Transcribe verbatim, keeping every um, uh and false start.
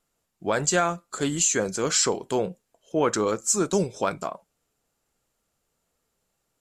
玩家可以选择手动或者自动换挡。